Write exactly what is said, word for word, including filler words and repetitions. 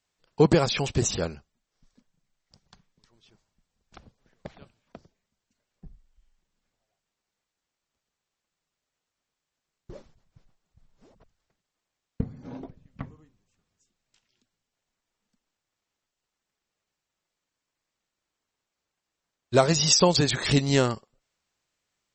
Opération spéciale. La résistance des Ukrainiens